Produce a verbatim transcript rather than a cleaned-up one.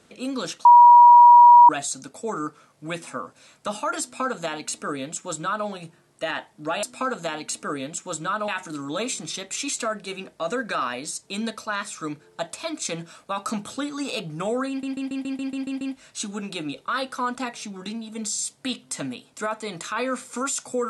English rest of the quarter with her. The hardest part of that experience was not only that right part of that experience was not only after the relationship, she started giving other guys in the classroom attention while completely ignoring. She wouldn't give me eye contact. She wouldn't even speak to me. Throughout the entire first quarter